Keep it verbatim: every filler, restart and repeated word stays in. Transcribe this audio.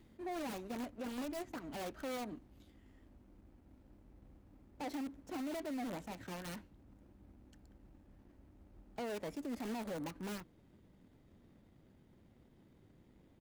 ผู้ใหญ่ยังยังไม่ได้สั่งอะไรเพิ่มแต่ฉันฉันไม่ได้เป็นโมโหใส่เขานะเออแต่ที่จริงฉันโมโหมากๆ